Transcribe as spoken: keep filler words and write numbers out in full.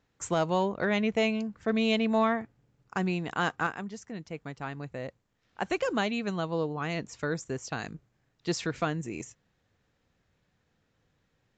level or anything for me anymore. I mean, I, I'm just going to take my time with it. I think I might even level Alliance first this time, just for funsies.